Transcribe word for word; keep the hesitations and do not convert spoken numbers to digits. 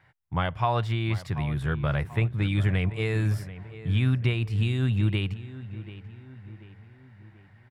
My apologies My to the user, but I think the username is you date you, you date you.